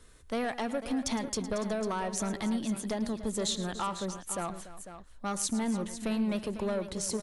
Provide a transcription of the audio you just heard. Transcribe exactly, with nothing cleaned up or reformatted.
They are ever content to build their lives on any incidental position that offers itself, whilst men would fain make a globe to suit